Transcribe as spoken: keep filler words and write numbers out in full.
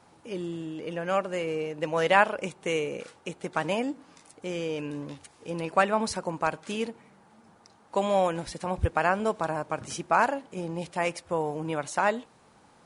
el, el honor de, de moderar este, este panel eh, en el cual vamos a compartir cómo nos estamos preparando para participar en esta Expo Universal.